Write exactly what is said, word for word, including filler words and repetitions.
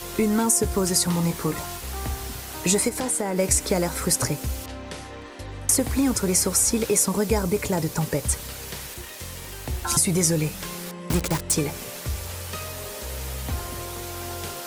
Une main se pose sur mon épaule. Je fais face à Alex qui a l'air frustré. Se plie entre les sourcils et son regard d'éclat de tempête. « Je suis désolé », déclare-t-il.